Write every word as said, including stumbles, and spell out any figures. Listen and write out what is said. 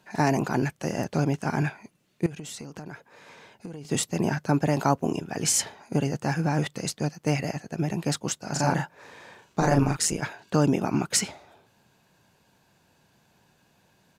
äänen kannattaja ja toimitaan yhdyssiltana yritysten ja Tampereen kaupungin välissä. Yritetään hyvää yhteistyötä tehdä ja tätä meidän keskustaa saada paremmaksi ja toimivammaksi.